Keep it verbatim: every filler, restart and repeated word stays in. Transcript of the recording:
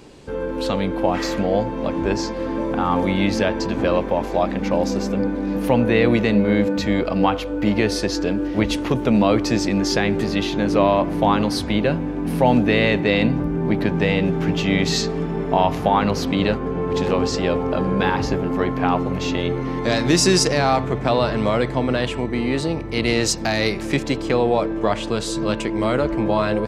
Something quite small like this, uh, we use that to develop our flight control system. From there we then moved to a much bigger system which put the motors in the same position as our final speeder. From there then we could then produce our final speeder, which is obviously a, a massive and very powerful machine. Uh, this is our propeller and motor combination we'll be using. It is a fifty kilowatt brushless electric motor combined with